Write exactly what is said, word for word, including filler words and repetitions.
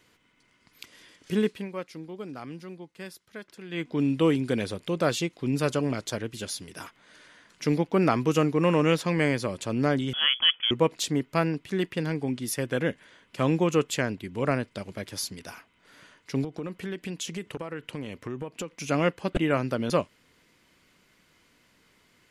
필리핀과 중국은 남중국해 스프래틀리 군도 인근에서 또다시 군사적 마찰을 빚었습니다. 중국군 남부전군은 오늘 성명에서 전날 이 불법 침입한 필리핀 항공기 세 대를 경고 조치한 뒤 몰아냈다고 밝혔습니다. 중국군은 필리핀 측이 도발을 통해 불법적 주장을 퍼뜨리려 한다면서